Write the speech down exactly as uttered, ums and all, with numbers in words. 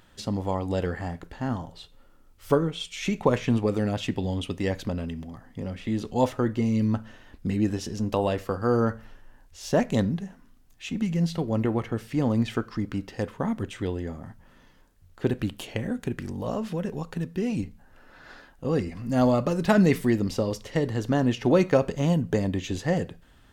some of our letter hack pals. First, she questions whether or not she belongs with the X-Men anymore. You know, she's off her game. Maybe this isn't the life for her. Second, she begins to wonder what her feelings for creepy Ted Roberts really are. Could it be care? Could it be love? What, what could it be? Oy. Now, uh, by the time they free themselves, Ted has managed to wake up and bandage his head.